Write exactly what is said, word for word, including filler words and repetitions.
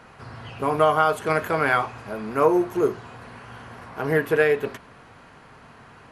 Don't know how it's going to come out. I have no clue. I'm here today at the